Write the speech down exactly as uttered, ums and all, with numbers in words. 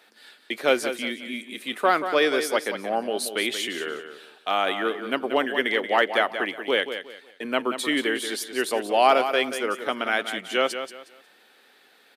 Because, because if you, you if you try and play this like a normal space shooter, uh, you're number one, you're going to get wiped out pretty quick, and number two, there's just there's a lot of things that are coming at you just